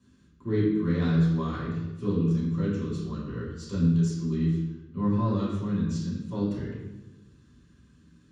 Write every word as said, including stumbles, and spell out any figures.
Great gray eyes wide, filled with incredulous wonder, stunned disbelief, Norhala for an instant faltered.